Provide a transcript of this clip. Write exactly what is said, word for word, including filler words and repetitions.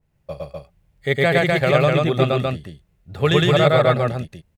ଏକାଠି ଖେଳନ୍ତି ବୁଲନ୍ତି, ଧୂଳି ଭରା ଗଢ଼ନ୍ତି।